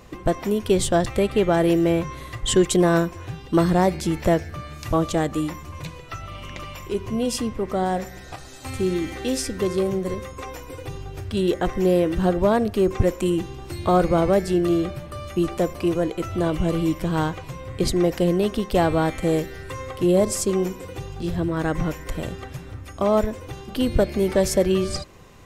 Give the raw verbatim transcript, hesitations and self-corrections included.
पत्नी के स्वास्थ्य के बारे में सूचना महाराज जी तक पहुंचा दी। इतनी सी पुकार थी इस गजेंद्र की अपने भगवान के प्रति, और बाबा जी ने भी तब केवल इतना भर ही कहा, इसमें कहने की क्या बात है कि हर सिंह जी हमारा भक्त है। और की पत्नी का शरीर